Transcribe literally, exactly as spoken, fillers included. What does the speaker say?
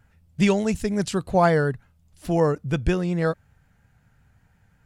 The only thing that's required for the billionaire